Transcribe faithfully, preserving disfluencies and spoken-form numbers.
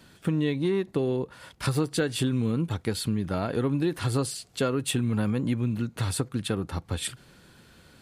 싶은 얘기 또 다섯 자 질문 받겠습니다. 여러분들이 다섯 자로 질문하면 이분들 다섯 글자로 답하실